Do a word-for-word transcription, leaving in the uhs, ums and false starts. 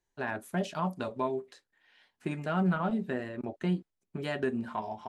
là Fresh Off the Boat. Phim đó nói về một cái gia đình họ